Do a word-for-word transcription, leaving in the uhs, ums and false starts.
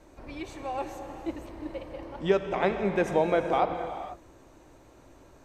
Wie schwarz ist leer. Ja, danke, das war mein Papa.